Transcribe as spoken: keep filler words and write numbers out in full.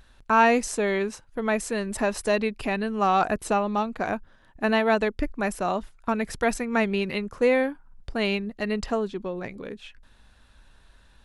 I, sirs, for my sins have studied canon law at Salamanca, and I rather pique myself on expressing my mean in clear, plain, and intelligible language.